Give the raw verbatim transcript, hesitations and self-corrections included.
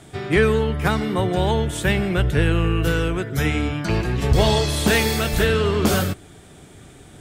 You'll come a waltzing Matilda with me, waltzing Matilda.